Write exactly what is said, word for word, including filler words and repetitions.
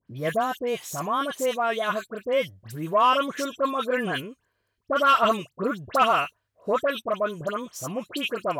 यदा ते समानसेवायाः कृते द्विवारं शुल्कम् अगृह्णन् तदा अहं क्रुद्धः होटेल् प्रबन्धनं सम्मुखीकृतवान्।